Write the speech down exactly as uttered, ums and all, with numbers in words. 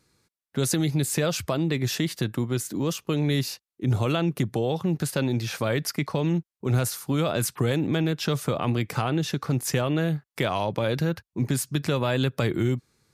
Du hast nämlich eine sehr spannende Geschichte. Du bist ursprünglich in Holland geboren, bist dann in die Schweiz gekommen und hast früher als Brandmanager für amerikanische Konzerne gearbeitet und bist mittlerweile bei Ö.